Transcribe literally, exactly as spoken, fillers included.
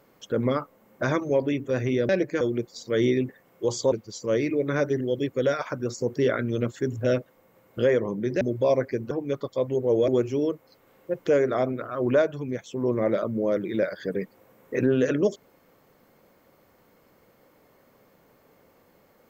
المجتمع أهم وظيفة هي مالك دولة إسرائيل وصالة إسرائيل، وأن هذه الوظيفة لا أحد يستطيع أن ينفذها غيرهم. لذلك مبارك هم يتقاضون ويتزوجون حتى عن أولادهم يحصلون على أموال إلى آخره. النقطة